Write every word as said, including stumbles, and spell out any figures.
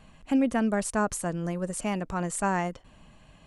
Henry Dunbar stopped suddenly with his hand upon his side.